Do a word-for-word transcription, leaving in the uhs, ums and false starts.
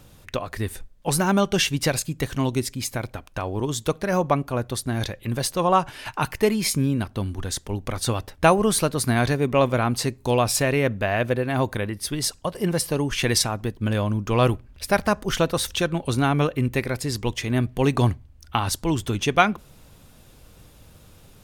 to aktiv. Oznámil to švýcarský technologický startup Taurus, do kterého banka letos na jaře investovala a který s ní na tom bude spolupracovat. Taurus letos na jaře vybral v rámci kola série B vedeného Credit Suisse od investorů šedesát pět milionů dolarů. Startup už letos v červnu oznámil integraci s blockchainem Polygon a spolu s Deutsche Bank